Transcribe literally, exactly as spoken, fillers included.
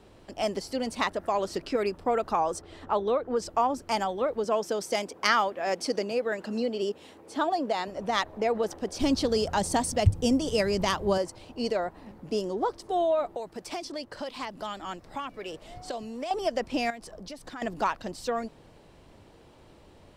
and the students had to follow security protocols. Alert was also, an alert was also sent out uh, to the neighboring community, telling them that there was potentially a suspect in the area that was either being looked for or potentially could have gone on property. So many of the parents just kind of got concerned.